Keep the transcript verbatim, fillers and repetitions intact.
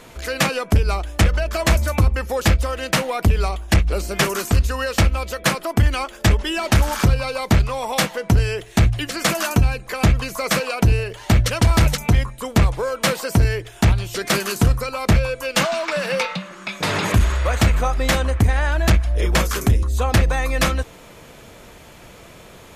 Clean on your pillar. You better watch your mouth before she turn into a killer. Listen to the situation that you caught up in her. To be a true player, you have to know how to play. If she say a night, can't be so say a day. Never admit to a word where she say. And if she claim it's you, tell her, baby, no way. But she caught me on the counter. It wasn't me. Saw me banging on the